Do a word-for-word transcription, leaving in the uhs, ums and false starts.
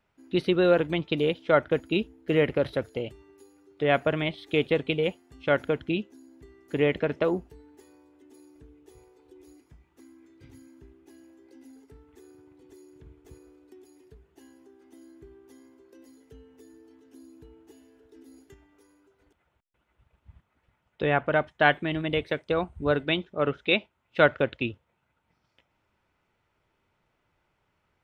किसी भी वर्कबेंच के लिए शॉर्टकट की क्रिएट कर सकते हैं। तो यहाँ पर मैं स्केचर के लिए शॉर्टकट की क्रिएट करता हूँ। तो यहाँ पर आप स्टार्ट मेनू में देख सकते हो वर्कबेंच और उसके शॉर्टकट की।